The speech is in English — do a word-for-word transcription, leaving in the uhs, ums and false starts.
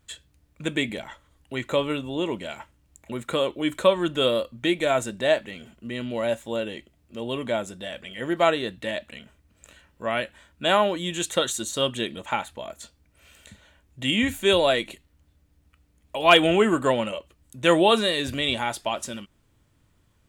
the big guy. We've covered the little guy. We've co- we've covered the big guys adapting, being more athletic. The little guys adapting. Everybody adapting, right? Now you just touched the subject of high spots. Do you feel like, like when we were growing up, there wasn't as many high spots in them?